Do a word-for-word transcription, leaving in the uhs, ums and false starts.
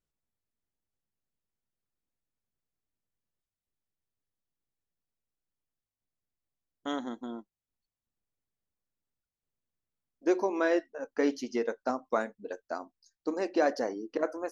हम्म हम्म हम्म। देखो, मैं कई चीजें रखता हूँ, पॉइंट में रखता हूँ। तुम्हें क्या चाहिए? क्या तुम्हें